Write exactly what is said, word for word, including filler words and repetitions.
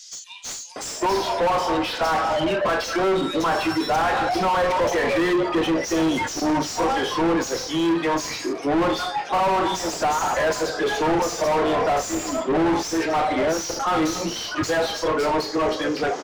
todos possam estar aqui praticando uma atividade que não é de qualquer jeito, porque a gente tem os professores aqui, tem os instrutores, para orientar essas pessoas, para orientar seja um idoso, seja uma criança, além dos diversos programas que nós temos aqui.